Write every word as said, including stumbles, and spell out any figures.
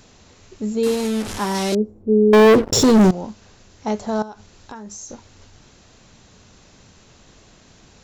Then I see him at once.